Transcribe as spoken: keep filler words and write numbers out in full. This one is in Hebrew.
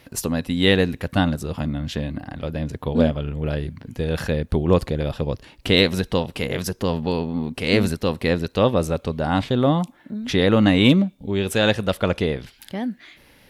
זאת אומרת, ילד קטן לצורך העניין, שאני לא יודע אם זה קורה, אבל אולי דרך פעולות כאלה ואחרות. כאב זה טוב, כאב זה טוב, כאב זה טוב, כאב זה טוב, אז התודעה שלו, כשיהיה לו נעים, הוא ירצה ללכת דווקא לכאב. כן.